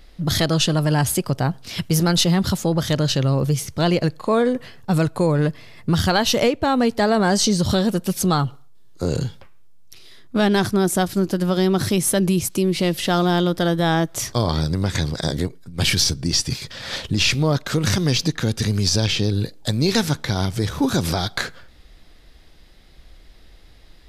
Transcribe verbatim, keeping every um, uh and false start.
בחדר שלה ולהעסיק אותה, בזמן שהם חפרו בחדר שלו, והיא סיפרה לי על כל, אבל כל, מחלה שאי פעם הייתה לה מאז שהיא זוכרת את עצמה. ואנחנו אספנו את הדברים הכי סדיסטיים שאפשר להעלות על הדעת. או, אני אומר כאן, משהו סדיסטי. לשמוע כל חמש דקות רמיזה של אני רווקה והוא רווק,